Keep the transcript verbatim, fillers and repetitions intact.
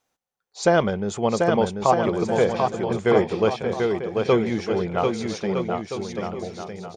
Salmon is one of Salmon the most popular fish and very delicious, very delicious, though usually not sustainable.